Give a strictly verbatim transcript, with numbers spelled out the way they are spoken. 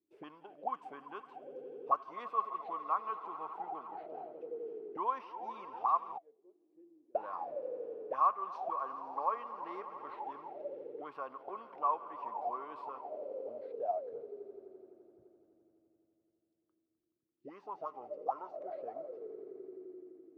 find, gut findet, hat Jesus uns schon lange zur Verfügung gestellt. Durch ihn haben wir Gott kennengelernt. Er hat uns zu einem neuen Leben bestimmt durch seine unglaubliche Größe und Stärke. Jesus hat uns alles geschenkt,